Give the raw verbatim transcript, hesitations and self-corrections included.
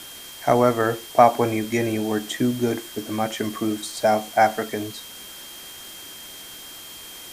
However, Papua New Guinea were too good for the much improved South Africans.